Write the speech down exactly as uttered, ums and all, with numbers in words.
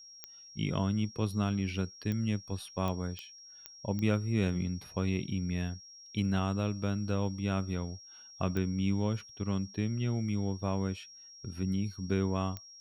I oni poznali, że Ty mnie posłałeś. Objawiłem im Twoje imię i nadal będę objawiał, aby miłość, którą Ty mnie umiłowałeś, w nich była